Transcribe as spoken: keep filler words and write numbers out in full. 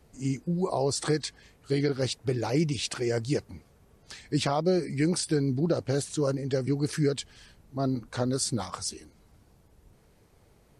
E U-Austritt regelrecht beleidigt reagierten. Ich habe jüngst in Budapest so ein Interview geführt. Man kann es nachsehen.